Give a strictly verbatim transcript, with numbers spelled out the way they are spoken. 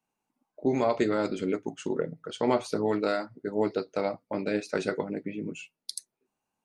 Kumma abivajadus on lõpuks suurem, kas omastehooldaja või hooldatava, on täiesti asjakohane küsimus.